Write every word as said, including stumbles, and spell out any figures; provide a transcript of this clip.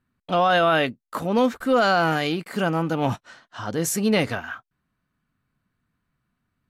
おいおい、この服はいくらなんでも派手すぎねえか。